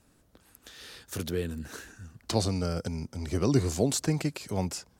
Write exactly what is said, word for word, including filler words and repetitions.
verdwijnen. Het was een, een, een geweldige vondst, denk ik, want